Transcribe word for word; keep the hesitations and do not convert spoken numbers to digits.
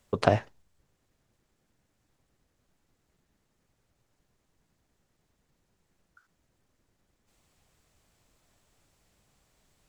होता है।